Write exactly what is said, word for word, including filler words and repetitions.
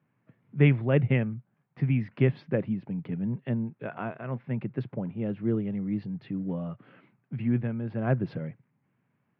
they've led him to these gifts that he's been given, and I, I don't think at this point he has really any reason to uh, view them as an adversary.